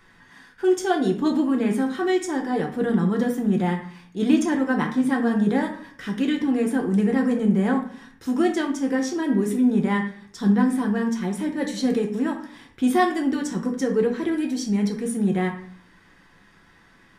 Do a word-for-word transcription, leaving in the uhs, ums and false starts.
흥천 이포 부근에서 화물차가 옆으로 넘어졌습니다. 일, 이 차로가 막힌 상황이라 가기를 통해서 운행을 하고 있는데요. 부근 정체가 심한 모습입니다. 전방 상황 잘 살펴주셔야겠고요. 비상등도 적극적으로 활용해 주시면 좋겠습니다.